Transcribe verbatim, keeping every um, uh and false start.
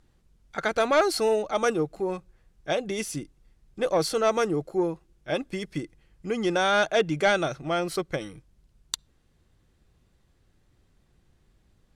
Akatamanso Amanyɔkuo N D C ne Ɔsono Amanyɔkuo N P P no nyinaa adi Ghana man so pɛn.